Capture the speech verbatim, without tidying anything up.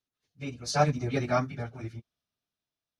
Vedi glossario di teoria dei campi per alcune definizioni.